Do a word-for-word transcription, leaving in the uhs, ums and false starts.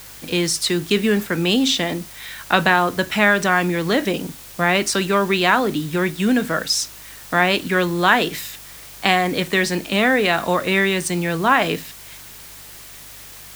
is to give you information about the paradigm you're living, right? So your reality, your universe, right? Your life. And if there's an area or areas in your life